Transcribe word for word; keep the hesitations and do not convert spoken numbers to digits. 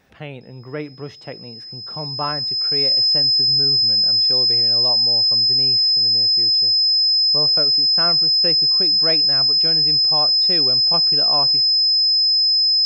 paint and great brush techniques can combine to create a sense of movement. I'm sure we'll be hearing a lot more from Denise in the near future. Well, folks, it's time for us to take a quick break now, but join us in part two when popular artist